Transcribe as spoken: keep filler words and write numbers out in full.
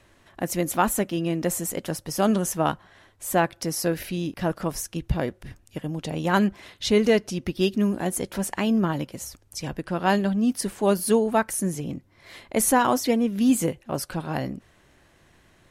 als wir ins Wasser gingen, dass es etwas Besonderes war, sagte Sophie Kalkowski-Poip. Ihre Mutter Jan schildert die Begegnung als etwas Einmaliges. Sie habe Korallen noch nie zuvor so wachsen sehen. Es sah aus wie eine Wiese aus Korallen.